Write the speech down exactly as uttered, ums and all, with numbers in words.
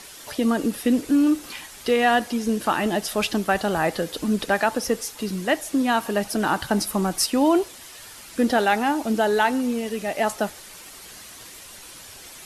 jemanden finden, der diesen Verein als Vorstand weiterleitet. Und da gab es jetzt diesem letzten Jahr vielleicht so eine Art Transformation. Günther Langer, unser langjähriger erster